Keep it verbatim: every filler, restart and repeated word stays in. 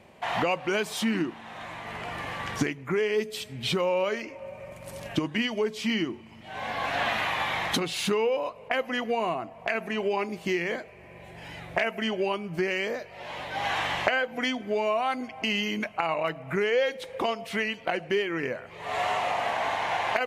God bless you. It's a great joy to be with you, to show everyone, everyone here, everyone there, everyone in our great country, Liberia,